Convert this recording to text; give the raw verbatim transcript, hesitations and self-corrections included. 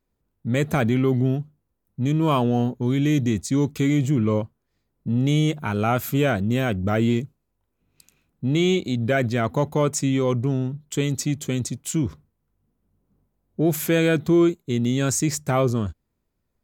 mẹ́tàdínlógún nínú àwọn orílẹ̀-èdè tí ó kéré jù lọ ní àlàáfíà ní àgbáyé. Ní ìdajì àkọ́kọ́ ti ọdún twenty twenty-two, ó fẹ́rẹ̀ tó ènìyàn six thousand